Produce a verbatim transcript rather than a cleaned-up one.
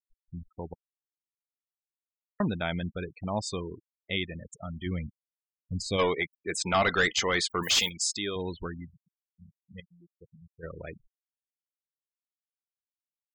cobalt harm the diamond, but it can also aid in its undoing. And so it, it's not a great choice for machining steels where you make different material like